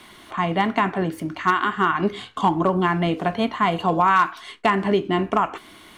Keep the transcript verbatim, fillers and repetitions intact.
ภายด้านการผลิตสินค้าอาหารของโรงงานในประเทศไทยค่ะว่าการผลิตนั้นปลอด